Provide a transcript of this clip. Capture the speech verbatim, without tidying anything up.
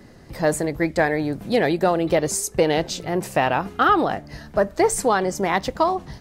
Because in a Greek diner, you, you know, you go in and get a spinach and feta omelet. But this one is magical